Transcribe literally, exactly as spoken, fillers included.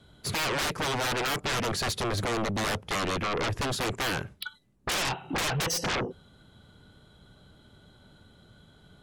It's not likely that an operating system is going to be updated, or, or things like that. Yeah, yeah, that's true.